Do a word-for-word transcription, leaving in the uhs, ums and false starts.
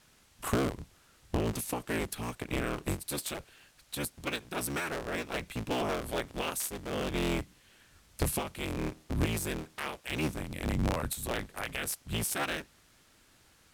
crew. Well, what the fuck are you talking? You know, it's just, a, just, but it doesn't matter, right? Like, people have, like, lost the ability to fucking reason out anything anymore. It's just like, I guess he said it.